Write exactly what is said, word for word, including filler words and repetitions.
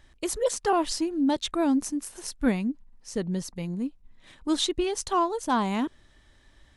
"Is Miss Darcy much grown since the spring?" said Miss Bingley. "Will she be as tall as I am?"